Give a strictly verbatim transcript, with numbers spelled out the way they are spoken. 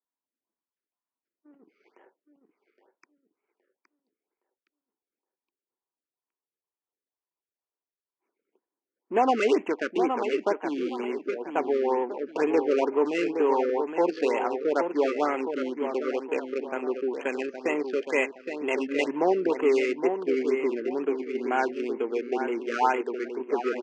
No, no, ma io ti ho capito, no, no, ma infatti stavo, prendevo l'argomento forse ancora più avanti di dove lo stai affrontando tu, cioè nel senso che nel, nel mondo che descrivi tu, nel mondo che immagini, dove delle A I, dove tutto viene